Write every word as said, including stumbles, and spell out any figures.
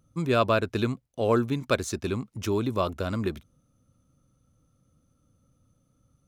വ്യാപാരത്തിലും ഓൾവിൻ പരസ്യത്തിലും ജോലി വാഗ്ദാനം ലഭിച്ചു.